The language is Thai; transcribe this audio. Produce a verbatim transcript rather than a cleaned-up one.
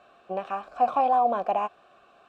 นะคะค่อยๆเล่ามาก็ได้